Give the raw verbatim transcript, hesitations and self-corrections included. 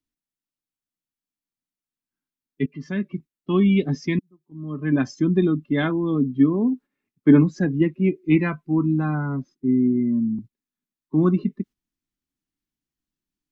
Es que sabes que estoy haciendo como relación de lo que hago yo, pero no sabía que era por las, eh, ¿cómo dijiste?